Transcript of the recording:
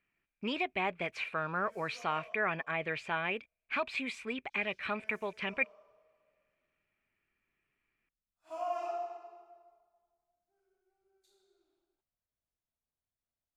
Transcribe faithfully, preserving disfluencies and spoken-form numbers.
Need a bed that's firmer or softer on either side? Helps you sleep at a comfortable temperature.